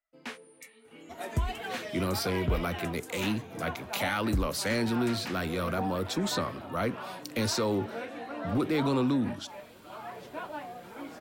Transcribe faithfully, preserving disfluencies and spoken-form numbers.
You know what I'm saying? But like in the A, like in Cali, Los Angeles, like, yo, that mother too something, right? And so what they're gonna lose?